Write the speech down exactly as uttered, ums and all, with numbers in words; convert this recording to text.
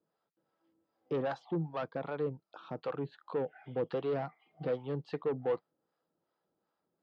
Eraztun bakarraren jatorrizko boterea gainontzeko botereetatik handiagoa da.